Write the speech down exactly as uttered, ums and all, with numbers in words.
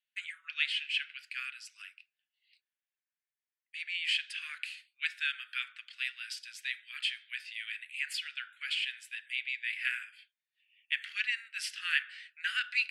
that your relationship with God is like. Maybe you should talk with them about the playlist as they watch it with you and answer their questions that maybe they have. And put in this time, not